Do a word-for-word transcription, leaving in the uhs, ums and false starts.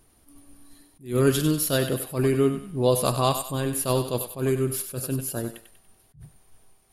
The original site of Holyrood was a half-mile south of Holyrood's present site.